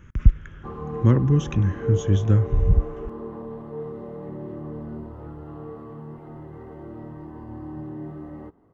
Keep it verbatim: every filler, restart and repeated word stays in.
Барбоскины. Звезда.